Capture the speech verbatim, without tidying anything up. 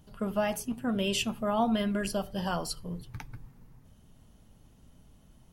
provides information for all members of the household.